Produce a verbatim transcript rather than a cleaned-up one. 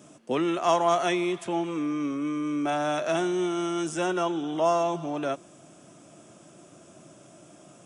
قل أرأيتم ما أنزل الله لكم